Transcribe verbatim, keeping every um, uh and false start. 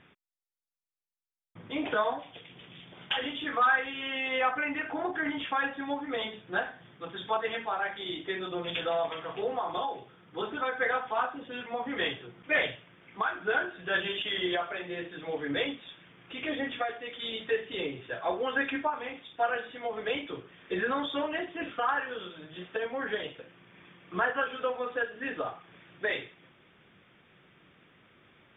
Então, a gente vai aprender como que a gente faz esse movimento, né? Vocês podem reparar que, tendo o domínio da alavanca com uma mão, você vai pegar fácil esse movimento. Bem, mas antes da gente aprender esses movimentos, o que, que a gente vai ter que ter ciência? Alguns equipamentos para esse movimento, eles não são necessários de extrema urgência, mas ajudam você a deslizar. Bem,